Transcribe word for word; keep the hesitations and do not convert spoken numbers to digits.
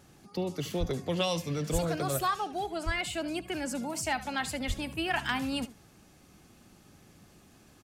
Хто ти, що ти? Пожалуйста, не трогайте мене. Ну, слава Богу, знаєш, що ні ти не забувся про наш сьогоднішній ефір, ані